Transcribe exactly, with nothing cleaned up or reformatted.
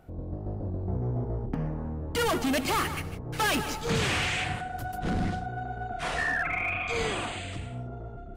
Dual team attack! Fight!